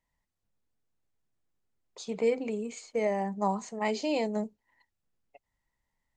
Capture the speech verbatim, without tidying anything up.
Que delícia! Nossa, imagina.